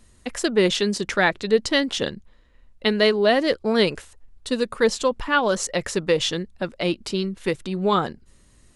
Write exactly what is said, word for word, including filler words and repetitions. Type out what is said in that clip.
exhibitions attracted attention, and they led at length to the Crystal Palace exhibition of eighteen fifty-one.